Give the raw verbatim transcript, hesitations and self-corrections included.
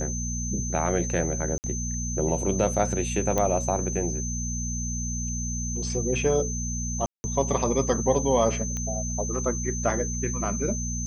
ده عامل كام الحاجات دي؟ ده المفروض ده في اخر الشتاء بقى الاسعار بتنزل. بص يا باشا، عشان خاطر حضرتك برضو، عشان حضرتك جبت حاجات كتير من عندنا،